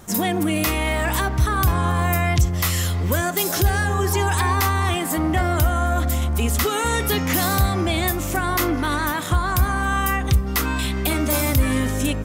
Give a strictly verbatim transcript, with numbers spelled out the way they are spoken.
When we're apart, well then close your eyes and know these words are coming from my heart. And then if you